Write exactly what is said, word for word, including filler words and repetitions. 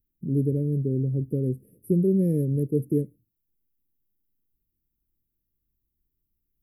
literalmente, de los actores. Siempre me, me cuestiono.